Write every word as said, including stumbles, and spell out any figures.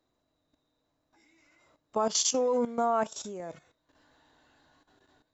пошел на хер